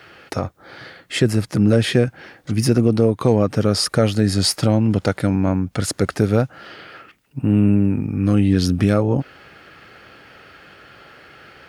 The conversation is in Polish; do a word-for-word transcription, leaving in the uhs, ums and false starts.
Ta. Siedzę w tym lesie, widzę tego dookoła teraz z każdej ze stron, bo taką mam perspektywę. No i jest biało.